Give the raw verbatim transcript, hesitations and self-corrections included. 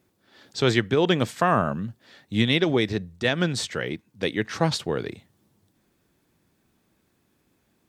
So as you're building a firm, you need a way to demonstrate that you're trustworthy.